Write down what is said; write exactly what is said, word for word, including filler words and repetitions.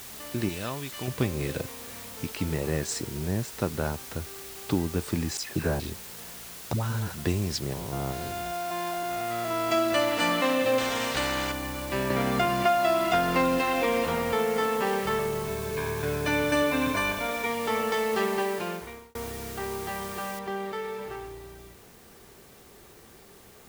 leal e companheira, e que merece, nesta data, toda a felicidade. Parabéns, minha mãe.